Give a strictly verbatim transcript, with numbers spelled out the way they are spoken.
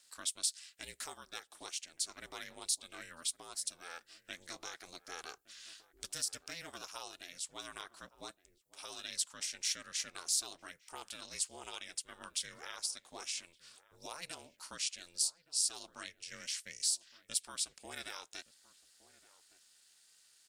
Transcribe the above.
Christmas, and you covered that question. So if anybody wants to know your response to that, they can go back and look that up. But this debate over the holidays, whether or not what holidays Christians should or should not celebrate, prompted at least one audience member to ask the question, why don't Christians celebrate Jewish feasts? This person pointed out that